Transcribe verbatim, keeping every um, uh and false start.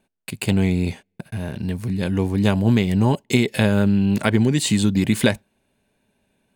che, che noi eh, ne voglia, lo vogliamo o meno, e ehm, abbiamo deciso di riflettere